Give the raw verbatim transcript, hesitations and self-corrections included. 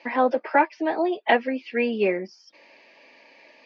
are held approximately every three years.